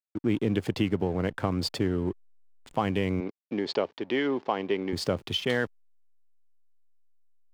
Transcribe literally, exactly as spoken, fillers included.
indefatigable when it comes to finding new stuff to do, finding new stuff to share.